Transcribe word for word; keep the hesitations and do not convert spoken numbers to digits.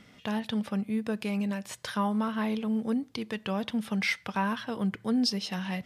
Gestaltung von Übergängen als Traumaheilung und die Bedeutung von Sprache und Unsicherheit